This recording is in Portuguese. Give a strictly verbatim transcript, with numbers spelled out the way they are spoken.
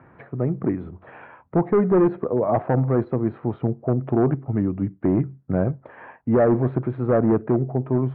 da empresa. Porque o endereço, a forma para isso talvez fosse um controle por meio do I P, né? E aí você precisaria ter um controle